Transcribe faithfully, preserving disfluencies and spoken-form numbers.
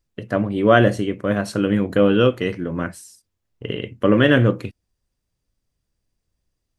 estamos igual, así que podés hacer lo mismo que hago yo, que es lo más, eh, por lo menos lo que